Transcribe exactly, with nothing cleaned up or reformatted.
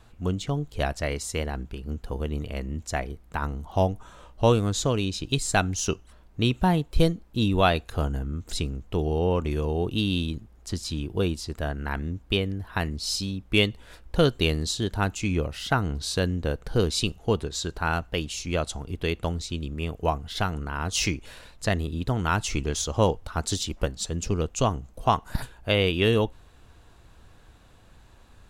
文昌徛在西南边，桃花林缘在东方。好用的数字是一三四。礼拜天意外可能，请多留意自己位置的南边和西边，特点是它具有上升的特性，或者是它被需要从一堆东西里面往上拿取，在你移动拿取的时候，它自己本身出了状况，诶，也有